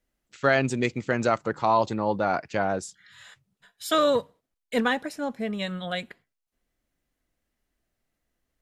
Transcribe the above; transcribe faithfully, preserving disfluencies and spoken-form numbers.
friends and making friends after college and all that jazz? So, in my personal opinion, like,